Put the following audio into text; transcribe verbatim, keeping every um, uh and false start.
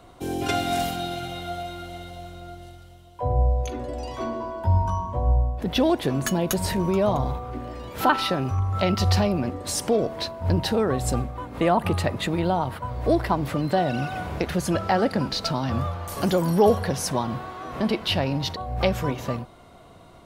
The Georgians made us who we are. Fashion, entertainment, sport and tourism, the architecture we love, all come from them. It was an elegant time and a raucous one, and it changed everything.